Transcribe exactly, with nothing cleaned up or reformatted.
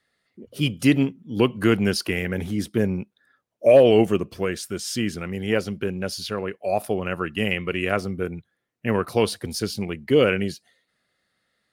he didn't look good in this game, and he's been all over the place this season. I mean, he hasn't been necessarily awful in every game, but he hasn't been anywhere close to consistently good. And he's